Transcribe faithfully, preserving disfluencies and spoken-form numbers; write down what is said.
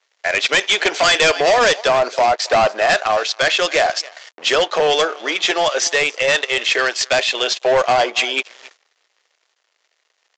Management. You can find out more at don fox dot net. Our special guest, Jill Kohler, Regional Estate and Insurance Specialist for I G.